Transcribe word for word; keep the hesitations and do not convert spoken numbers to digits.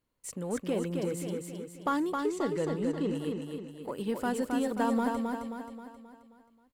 snorkelling جیسی پانی کی سرگرمیوں کے لیے کوئی حفاظتی اقدامات